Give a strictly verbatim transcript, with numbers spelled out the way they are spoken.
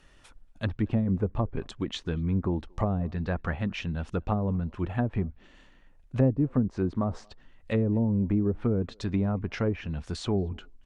and became the puppet which the mingled pride and apprehension of the Parliament would have him, their differences must ere long be referred to the arbitration of the sword.